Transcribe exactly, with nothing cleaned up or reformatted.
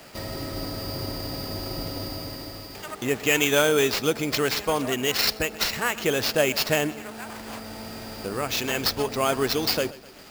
Yevgeny, though, is looking to respond in this spectacular stage ten. The Russian M Sport driver is also